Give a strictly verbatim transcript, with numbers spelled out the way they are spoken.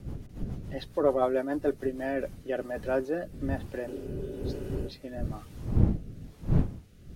És probablement el primer llargmetratge més premiat al cinema.